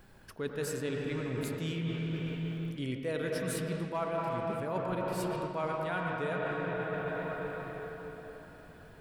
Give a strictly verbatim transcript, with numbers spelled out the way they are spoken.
в което те са взели примерно от Steam, или те ръчно си ги добавят, или девелоперите си ги добавят, нямам идея.